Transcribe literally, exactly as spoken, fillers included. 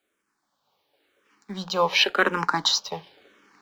видео в шикарном качестве